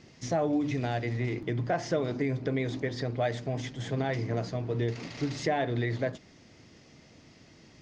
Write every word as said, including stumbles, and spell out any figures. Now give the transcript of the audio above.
saúde, na área de educação. Eu tenho também os percentuais constitucionais em relação ao Poder Judiciário, Legislativo.